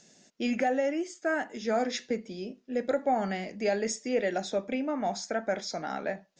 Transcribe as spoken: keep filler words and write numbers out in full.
Il gallerista Georges Petit le propone di allestire la sua prima mostra personale.